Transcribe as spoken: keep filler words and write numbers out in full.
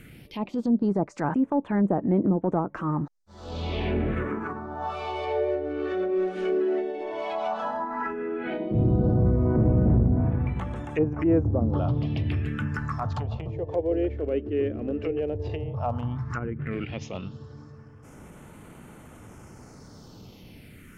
Taxes and fees extra. See full terms at mint mobile dot com. S B S Bangla আজকের শীর্ষ খবরে সবাইকে আমন্ত্রণ জানাচ্ছি। আমি তারেক নুরুল হাসান।